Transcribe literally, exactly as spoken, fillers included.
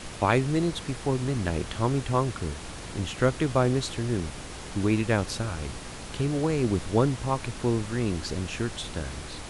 Five minutes before midnight, Tommy Tonker, instructed by Mister New, who waited outside, came away with one pocketful of rings and shirt studs.